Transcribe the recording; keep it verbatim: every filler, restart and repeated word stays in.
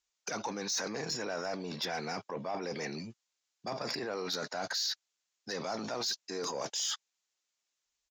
A començaments de l'edat mitjana, probablement, va patir els atacs de vàndals i de gots.